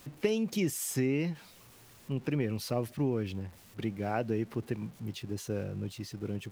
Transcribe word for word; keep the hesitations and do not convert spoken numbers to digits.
Tem que ser... Um, primeiro, um salve pro hoje, né? Obrigado aí por ter metido essa notícia durante o